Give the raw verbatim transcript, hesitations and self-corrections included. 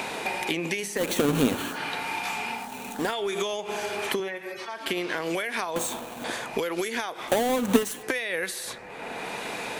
in this section here. Now we go to the packing and warehouse, where we have all the spares